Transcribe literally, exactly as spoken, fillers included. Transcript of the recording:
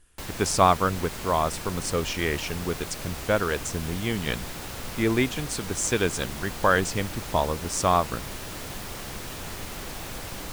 If the sovereign withdraws from association with its confederates in the Union, the allegiance of the citizen requires him to follow the sovereign.